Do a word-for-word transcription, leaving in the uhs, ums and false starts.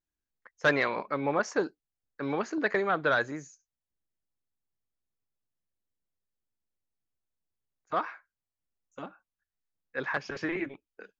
ثانية، الممثل الممثل ده كريم عبد العزيز، صح؟ صح. الحشاشين.